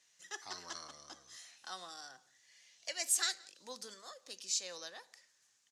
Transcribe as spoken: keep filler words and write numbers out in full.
Ama Ama evet, sen buldun mu peki şey olarak?